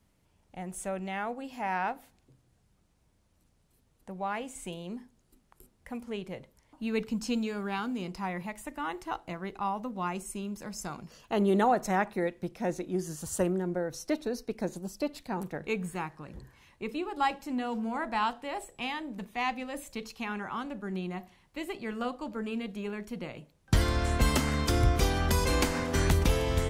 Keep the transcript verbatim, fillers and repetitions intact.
And so now we have the Y seam completed. You would continue around the entire hexagon till every, all the Y seams are sewn. And you know it's accurate because it uses the same number of stitches because of the stitch counter. Exactly. If you would like to know more about this and the fabulous stitch counter on the Bernina, visit your local Bernina dealer today.